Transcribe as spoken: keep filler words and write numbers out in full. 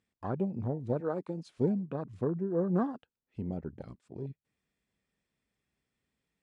I don't know whether I can swim that further or not, he muttered doubtfully.